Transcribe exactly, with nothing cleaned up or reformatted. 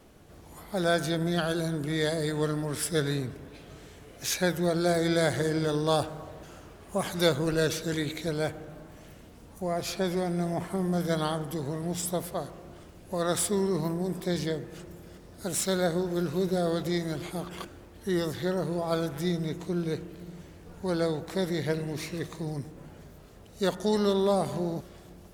وعلى جميع الأنبياء والمرسلين. أشهد أن لا إله إلا الله وحده لا شريك له، وأشهد أن محمدًا عبده المصطفى ورسوله المنتجب، أرسله بالهدى ودين الحق ليظهره على الدين كله ولو كره المشركون. يقول الله